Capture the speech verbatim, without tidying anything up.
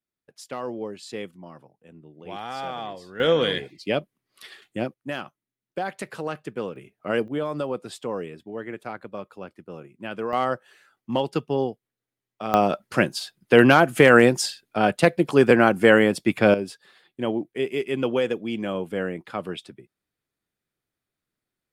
Star Wars saved Marvel in the late wow, seventies. Wow, really? Yep. Yep. Now, back to collectability. All right, we all know what the story is, but we're going to talk about collectability. Now, there are multiple uh, prints. They're not variants. Uh, technically, they're not variants because, you know, in the way that we know variant covers to be.